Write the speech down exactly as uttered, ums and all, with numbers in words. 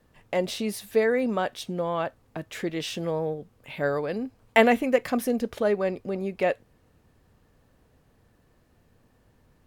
And she's very much not a traditional heroine. And I think that comes into play when, when you get